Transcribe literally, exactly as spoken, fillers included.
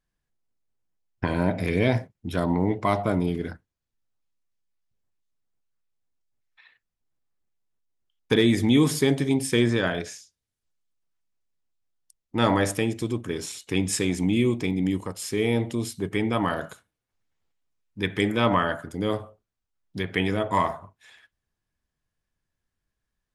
Ah, é, Jamon Pata Negra. Três mil cento e e vinte e seis reais. Não, mas tem de todo o preço. Tem de seis mil, tem de mil e quatrocentos, depende da marca. Depende da marca, entendeu? Depende da. Ó,